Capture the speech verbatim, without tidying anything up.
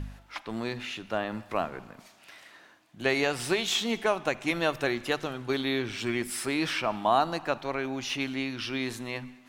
что мы считаем правильным. Для язычников такими авторитетами были жрецы, шаманы, которые учили их жизни.